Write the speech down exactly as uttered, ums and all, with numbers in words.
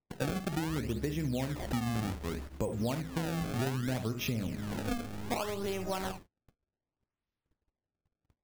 And this being a Division One team, but one thing will never change. Probably one of